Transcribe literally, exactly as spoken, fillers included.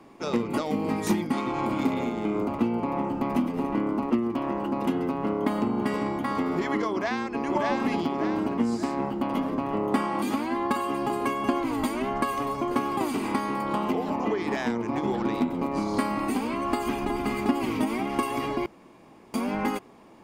Não se me Here we go down to New Orleans. All the way down to New Orleans.